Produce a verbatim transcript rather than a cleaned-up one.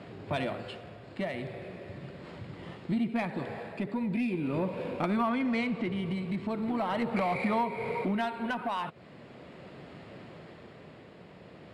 fare oggi, ok? Vi ripeto che con Grillo avevamo in mente di, di, di formulare proprio una, una parte